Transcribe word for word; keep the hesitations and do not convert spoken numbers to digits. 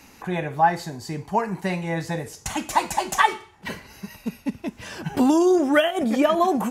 creative license. The important thing is that it's tight, tight, tight, tight. Blue, red, yellow,